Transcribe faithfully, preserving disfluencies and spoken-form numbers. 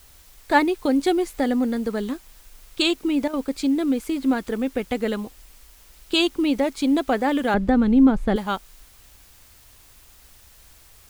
కానీ కొంచెమే స్థలం ఉన్నందువల్ల కేక్ మీద ఒక చిన్న మెసేజ్ మాత్రమే పెట్టగలము. కేక్ మీద చిన్న పదాలు రాద్దామని మా సలహా.